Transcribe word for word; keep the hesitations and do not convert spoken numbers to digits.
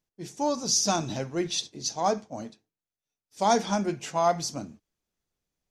Before the sun had reached its high point, five hundred tribesmen